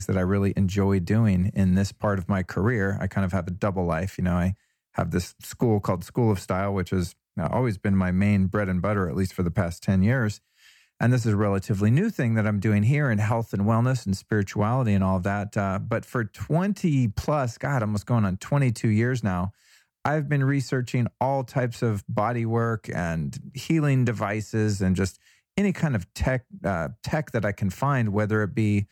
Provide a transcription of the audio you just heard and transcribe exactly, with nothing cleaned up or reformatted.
that I really enjoy doing in this part of my career. I kind of have a double life. You know, I have this school called School of Style, which has always been my main bread and butter, at least for the past ten years. And this is a relatively new thing that I'm doing here in health and wellness and spirituality and all of that. Uh, but for twenty plus, God, almost going on twenty-two years now, I've been researching all types of body work and healing devices and just any kind of tech uh, tech that I can find, whether it be